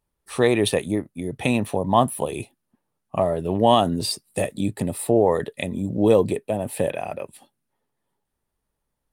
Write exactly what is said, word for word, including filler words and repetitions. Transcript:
creators that you're you're paying for monthly are the ones that you can afford and you will get benefit out of.